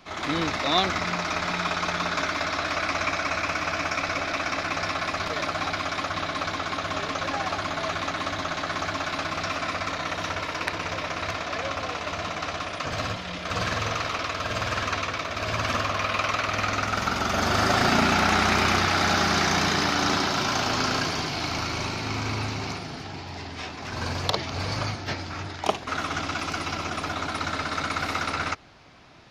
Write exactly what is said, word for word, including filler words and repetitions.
हम्म कौन